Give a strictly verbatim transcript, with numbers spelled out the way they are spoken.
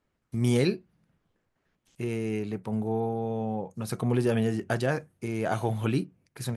miel, eh, le pongo, no sé cómo le llamen allá, eh, ajonjolí, que son